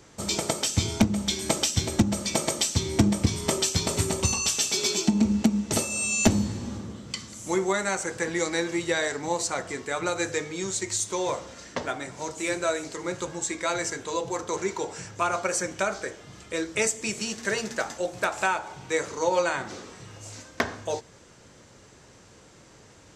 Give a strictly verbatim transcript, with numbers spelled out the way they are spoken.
Muy buenas, este es Lionel Villahermosa, quien te habla desde Music Store, la mejor tienda de instrumentos musicales en todo Puerto Rico, para presentarte el S P D treinta Octapad de Roland.